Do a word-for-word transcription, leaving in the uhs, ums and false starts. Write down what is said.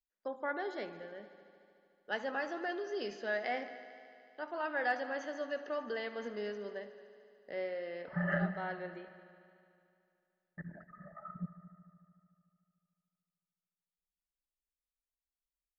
conforme a agenda, né? Mas é mais ou menos isso. É, é para falar a verdade, é mais resolver problemas mesmo, né? É, o trabalho ali.